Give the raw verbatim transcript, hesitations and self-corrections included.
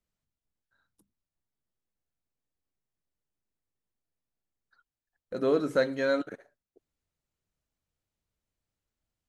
Ya doğru, sen genelde